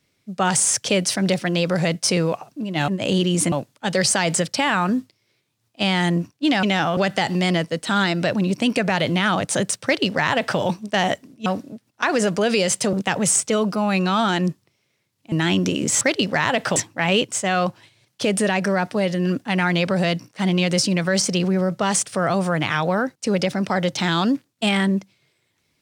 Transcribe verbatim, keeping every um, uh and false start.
bus kids from different neighborhood to, you know, in the eighties and other sides of town. And, you know, you know what that meant at the time. But when you think about it now, it's it's pretty radical that, you know, I was oblivious to that was still going on in the nineties. Pretty radical, right? So kids that I grew up with in, in our neighborhood, kind of near this university, we were bused for over an hour to a different part of town. And